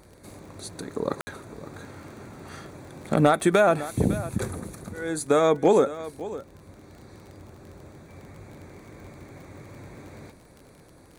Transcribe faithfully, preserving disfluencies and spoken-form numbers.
Let's take a look. Oh, not too bad. Not too bad. There is the bullet. The bullet.